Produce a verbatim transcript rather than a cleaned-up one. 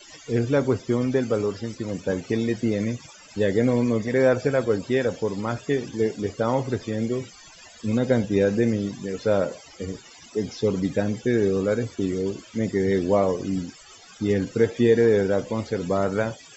es la cuestión del valor sentimental que él le tiene, ya que no, no quiere dársela a cualquiera, por más que le, le estaban ofreciendo una cantidad de, mi, de o sea, exorbitante de dólares, que yo me quedé wow, y, y él prefiere de verdad conservarla